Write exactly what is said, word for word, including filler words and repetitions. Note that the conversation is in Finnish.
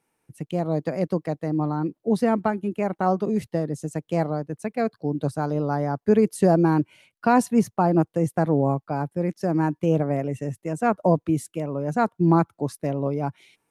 Sä kerroit jo etukäteen, me ollaan useampankin kertaa oltu yhteydessä, sä kerroit, että sä käyt kuntosalilla ja pyrit syömään kasvispainotteista ruokaa, pyrit syömään terveellisesti ja sä oot opiskellut ja sä oot matkustellut ja